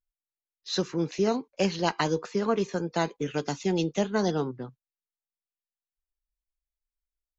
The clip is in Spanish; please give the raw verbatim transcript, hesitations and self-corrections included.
Su función es la aducción horizontal y rotación interna del hombro.